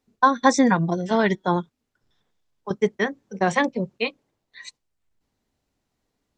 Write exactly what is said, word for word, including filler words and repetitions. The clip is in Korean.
아, 사진을 안 받아서 이랬다. 어쨌든 내가 생각해볼게.